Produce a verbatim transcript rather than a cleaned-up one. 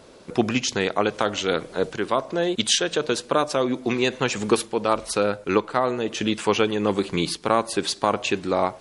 publicznej, ale także prywatnej. I trzecia to jest praca i umiejętność w gospodarce lokalnej, czyli tworzenie nowych miejsc pracy, wsparcie dla